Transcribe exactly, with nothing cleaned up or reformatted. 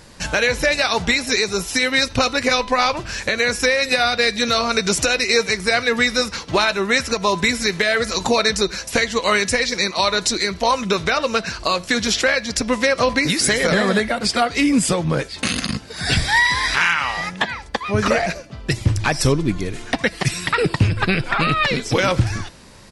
Now, they're saying, y'all, obesity is a serious public health problem, and they're saying, y'all, that, you know, honey, the study is examining reasons why the risk of obesity varies according to sexual orientation in order to inform the development of future strategies to prevent obesity. You saying, so, Harold, they got to stop eating so much. Ow. Well, yeah. I totally get it. All right. Well...